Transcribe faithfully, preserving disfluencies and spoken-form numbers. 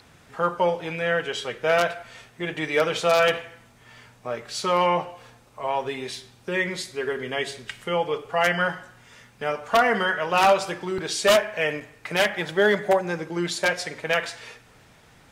purple in there, just like that. You're going to do the other side, like so. All these things, they're going to be nice and filled with primer. Now the primer allows the glue to set and connect. It's very important that the glue sets and connects